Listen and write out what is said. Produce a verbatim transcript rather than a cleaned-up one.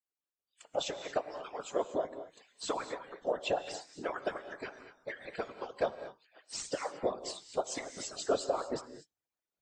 I'll show you a couple other ones real quick. So we've got Report Checks, North America, Area Code Lookup, Starbucks, let's see what the Cisco stock is.